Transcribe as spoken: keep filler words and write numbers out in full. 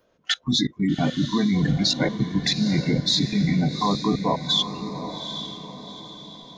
exquisitely at the grinning, bespectacled teenager sitting in a cardboard box.